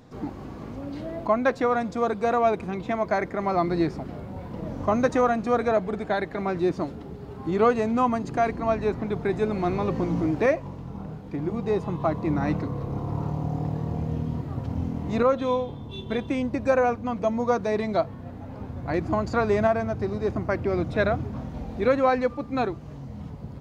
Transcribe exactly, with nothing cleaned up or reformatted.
కొండ చివరంచి వరకు గారు వాళ్ళకి సంక్షేమ కార్యక్రమాలు అందజేసాం. కొండ చివరంచి వరకు గారు అభివృద్ధి కార్యక్రమాలు చేసాం. ఈరోజు ఎన్నో మంచి కార్యక్రమాలు చేసుకుంటే ప్రజలు మన్నలు పొందుతుంటే తెలుగుదేశం పార్టీ నాయకులు ఈరోజు ప్రతి ఇంటికి గారు వెళ్తున్నాం దమ్ముగా ధైర్యంగా. ఐదు సంవత్సరాలు ఏనారైనా తెలుగుదేశం పార్టీ వాళ్ళు వచ్చారా? ఈరోజు వాళ్ళు చెప్పుతున్నారు